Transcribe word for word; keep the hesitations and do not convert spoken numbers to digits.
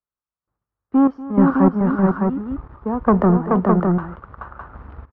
Песня «Ходи, ходи, ягода, ягода».